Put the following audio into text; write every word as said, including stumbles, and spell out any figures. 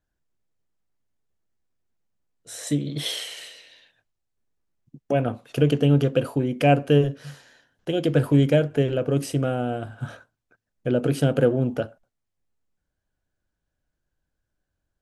Sí. Bueno, creo que tengo que perjudicarte. Tengo que perjudicarte en la próxima, en la próxima pregunta.